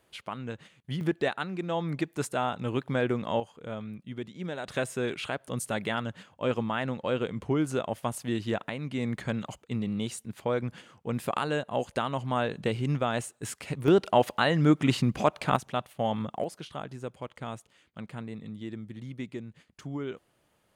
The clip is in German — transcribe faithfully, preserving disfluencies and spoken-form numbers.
Spannende. Wie wird der angenommen? Gibt es da eine Rückmeldung auch ähm, über die E-Mail-Adresse? Schreibt uns da gerne eure Meinung, eure Impulse, auf was wir hier eingehen können, auch in den nächsten Folgen. Und für alle auch da nochmal der Hinweis, es wird auf allen möglichen Podcast-Plattformen ausgestrahlt, dieser Podcast. Man kann den in jedem beliebigen Tool